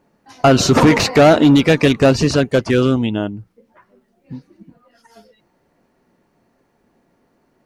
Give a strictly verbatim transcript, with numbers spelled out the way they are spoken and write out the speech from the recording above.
El sufix "ca" indica que el calci és el catió dominant.